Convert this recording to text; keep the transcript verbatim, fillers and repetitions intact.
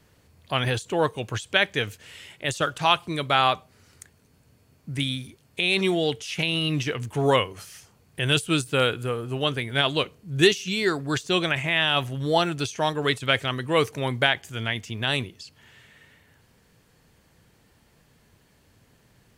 on a historical perspective and start talking about the annual change of growth. And this was the, the, the one thing. Now, look, this year, we're still going to have one of the stronger rates of economic growth going back to the nineteen nineties.